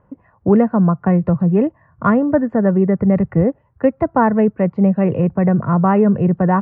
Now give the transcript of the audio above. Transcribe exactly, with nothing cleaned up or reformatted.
உலக மக்கள் தொகையில் ஐம்பது சதவீதத்தினருக்கு கிட்ட பார்வை பிரச்சினைகள் ஏற்படும் அபாயம் இருப்பதாக